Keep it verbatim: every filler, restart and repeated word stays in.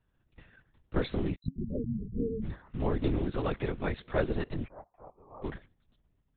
Personally, Morgan was elected a vice president in